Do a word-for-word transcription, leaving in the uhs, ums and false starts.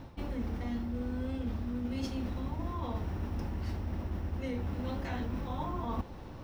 ไม่เหมือนกันเลยมันไม่ใช่พ่อเด็กต้องการพ่อ